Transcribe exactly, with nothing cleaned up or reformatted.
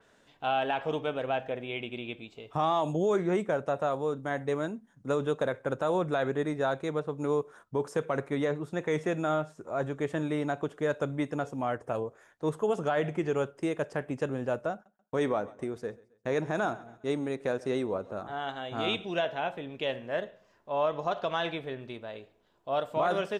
लाखों रुपए बर्बाद कर दिए डिग्री के पीछे। हाँ वो यही करता था वो मैट डेमन, मतलब जो करेक्टर था वो लाइब्रेरी जाके बस अपने वो बुक से पढ़ के, या उसने कहीं से ना एजुकेशन ली ना कुछ किया, तब भी इतना स्मार्ट था वो, तो उसको बस गाइड की जरूरत थी, एक अच्छा टीचर मिल जाता, वही बात थी उसे, है ना, यही मेरे ख्याल से यही हुआ था। हाँ हाँ, हाँ। यही पूरा था फिल्म के अंदर, और बहुत कमाल की फिल्म थी भाई। और फोर्ड वर्सेस